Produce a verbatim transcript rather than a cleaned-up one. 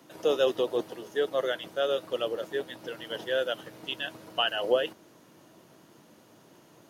Proyecto de autoconstrucción organizado en colaboración entre universidades de Argentina, Paraguay